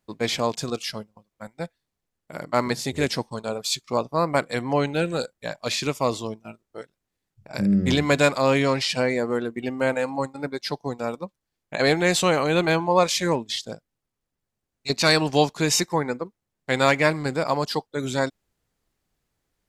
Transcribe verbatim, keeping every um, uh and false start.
beş altı yıldır hiç oynamadım ben de. Ee, Ben Metin iki de çok oynardım. Silk Road falan. Ben M M O oyunlarını yani aşırı fazla oynardım böyle. Yani Hmm. bilinmeden Aion, Shaya böyle bilinmeyen M M O oyunlarını bile çok oynardım. Yani benim en son oynadığım M M O'lar şey oldu işte. Geçen yıl WoW Classic oynadım. Fena gelmedi ama çok da güzel